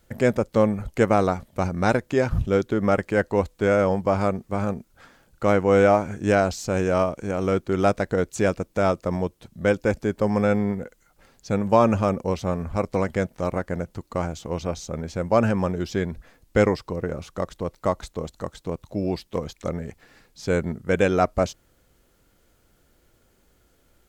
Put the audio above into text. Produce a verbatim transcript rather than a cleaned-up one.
Kentät on keväällä vähän märkiä, löytyy märkiä kohtia ja on vähän, vähän kaivoja jäässä ja, ja löytyy lätäköitä sieltä täältä, mutta meillä tehtiin tuommoinen sen vanhan osan, Hartolan kenttä on rakennettu kahdessa osassa, niin sen vanhemman ysin peruskorjaus kaksituhattakaksitoista kaksituhattakuusitoista, niin sen veden läpäisy